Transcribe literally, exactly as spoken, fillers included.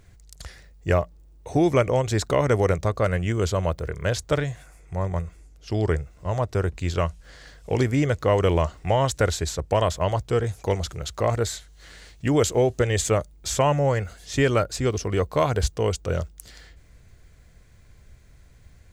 Ja Hovland on siis kahden vuoden takainen U S-amatöörin mestari, maailman suurin amatöörikisa. Oli viime kaudella Mastersissa paras amatööri, kolmaskymmenestoinen. U S Openissa samoin, siellä sijoitus oli jo kaksitoista ja